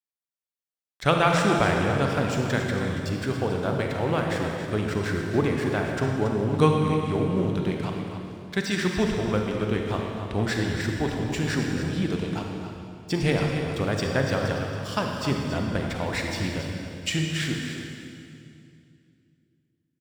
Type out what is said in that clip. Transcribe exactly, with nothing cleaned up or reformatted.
长达数百年的汉匈战争以及之后的南北朝乱世，可以说是古典时代中国农耕与游牧的对抗。这既是不同文明的对抗，同时也是不同军事武艺的对抗。今天呀，就来简单讲讲汉晋南北朝时期的军事。